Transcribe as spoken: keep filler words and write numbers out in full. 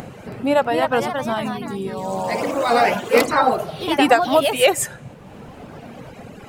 Mira para allá, pero eso pasa. Ay, Dios. Hay que probarla, ¿ves? Está hot. Y está como tiesa.